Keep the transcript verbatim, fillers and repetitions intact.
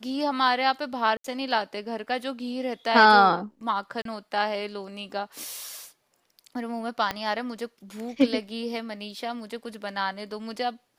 घी हमारे यहाँ पे बाहर से नहीं लाते, घर का जो घी रहता है, जो हाँ माखन होता है लोनी का। और मुंह में पानी आ रहा है, मुझे भूख लगी है मनीषा, मुझे कुछ बनाने दो, मुझे अब